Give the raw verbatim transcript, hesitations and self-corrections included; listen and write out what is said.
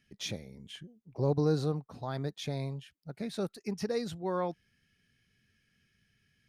change, globalism, climate change. Okay, so in today's world,